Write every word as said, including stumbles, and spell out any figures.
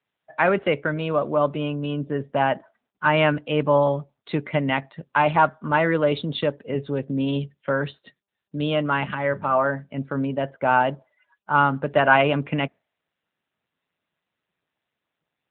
I would say for me, what well-being means is that I am able to connect. I have, my relationship is with me first, me and my higher power. And for me, that's God. Um, but that I am connected